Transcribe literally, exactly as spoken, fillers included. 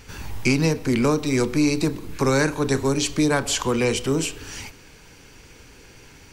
Είναι πιλότοι οι οποίοι είτε προέρχονται χωρίς πείρα από τις σχολές τους,